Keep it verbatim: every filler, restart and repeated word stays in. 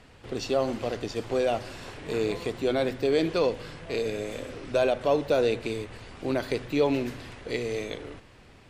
Presión para que se pueda eh, gestionar este evento eh, da la pauta de que una gestión eh,